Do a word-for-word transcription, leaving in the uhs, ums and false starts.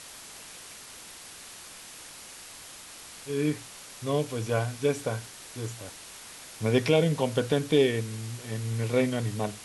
Sí, no, pues ya, ya está, ya está. Me declaro incompetente en, en el reino animal.